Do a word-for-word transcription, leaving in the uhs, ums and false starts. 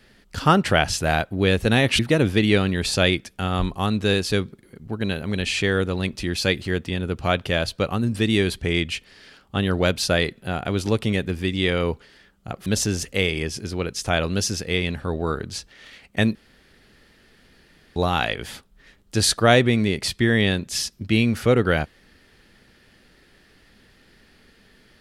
contrast that with, and I actually, you've got a video on your site um, on the, so we're going to, I'm going to share the link to your site here at the end of the podcast, but on the videos page on your website, uh, I was looking at the video, uh, Missus A is, is what it's titled, Missus A in Her Words, and live, describing the experience being photographed.